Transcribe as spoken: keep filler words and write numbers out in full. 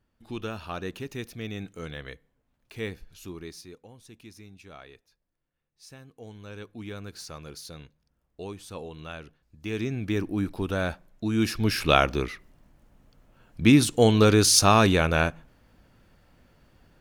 Uykuda hareket etmenin önemi. Kehf suresi on sekizinci ayet. Sen onları uyanık sanırsın. Oysa onlar derin bir uykuda uyuşmuşlardır. Biz onları sağ yana,